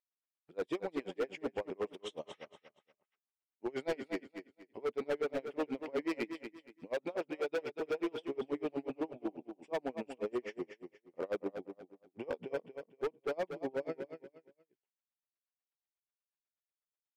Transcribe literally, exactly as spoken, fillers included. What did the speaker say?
Затем он незрячему подросток Саша. Вы знаете, в это, наверное, трудно поверить, но однажды я даже подарил своему юному другу самую настоящую радугу. Да, да, да, вот так бывает.